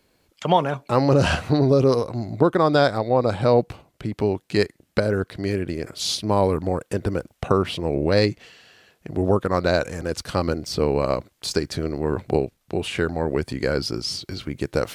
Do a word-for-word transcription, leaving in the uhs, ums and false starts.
Come on now. I'm gonna. I'm a little. I'm working on that. I want to help people get better community in a smaller, more intimate, personal way, and we're working on that, and it's coming. So uh, stay tuned. We're, we'll we'll share more with you guys as as we get that